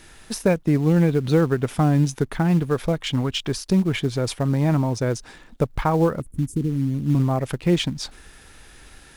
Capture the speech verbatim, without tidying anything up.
Notice that the learned observer defines the kind of reflection which distinguishes us from the animals as the power of considering our own modifications.